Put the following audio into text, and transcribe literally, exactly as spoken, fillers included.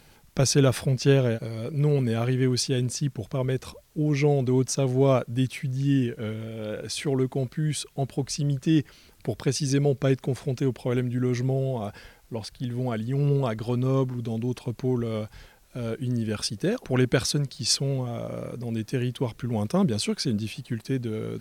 passer la frontière. Et, euh, nous, on est arrivé aussi à Annecy pour permettre aux gens de Haute-Savoie d'étudier euh, sur le campus en proximité pour précisément pas être confrontés au problème du logement à, lorsqu'ils vont à Lyon, à Grenoble ou dans d'autres pôles euh, euh, universitaires. Pour les personnes qui sont euh, dans des territoires plus lointains, bien sûr que c'est une difficulté de,